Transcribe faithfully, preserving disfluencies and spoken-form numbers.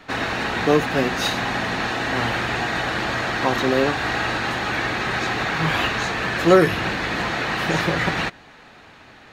both paints. Uh, alternator. Flurry.